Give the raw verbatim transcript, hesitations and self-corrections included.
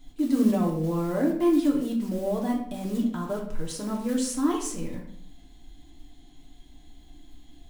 You do no work and you eat more than any other person of your size here.